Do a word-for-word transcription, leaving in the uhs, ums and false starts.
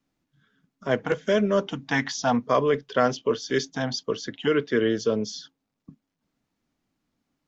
I prefer not to take some public transport systems for security reasons.